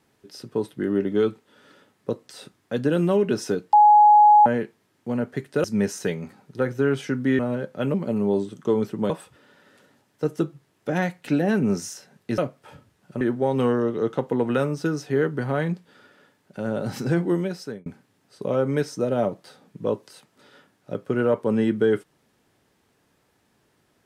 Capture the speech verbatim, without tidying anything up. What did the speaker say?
It's supposed to be really good, but I didn't notice it. I when I picked up, it's missing. Like there should be. I, I know, and was going through my stuff that the back lens is up, and one or a couple of lenses here behind, uh, they were missing. So I missed that out, but I put it up on eBay.